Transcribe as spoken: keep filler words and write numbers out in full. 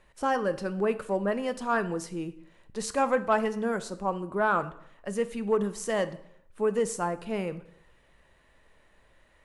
Silent and wakeful many a time was he, discovered by his nurse upon the ground, as if he would have said, For this I came.